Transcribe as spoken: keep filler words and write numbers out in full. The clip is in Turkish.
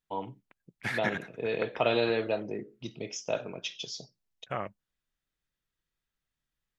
Tamam. Ben e, paralel evrende gitmek isterdim açıkçası. Tamam.